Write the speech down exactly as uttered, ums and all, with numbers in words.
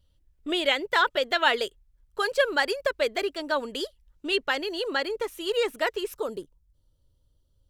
మీరంతా పెద్దవాళ్ళే, కొంచెం మరింత పెద్దరికంగా ఉండి, మీ పనిని మరింత సీరియస్గా తీసుకోండి.